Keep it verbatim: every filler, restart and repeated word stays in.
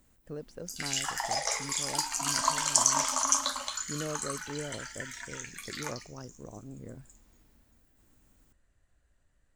Calypso smiled at us and caressed her hand. You know a great deal, said she, but you are quite wrong here.